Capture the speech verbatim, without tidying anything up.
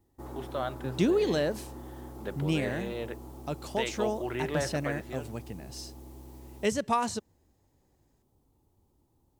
justo antes Do de, we live de poder, near a cultural epicenter of wickedness? Is it possible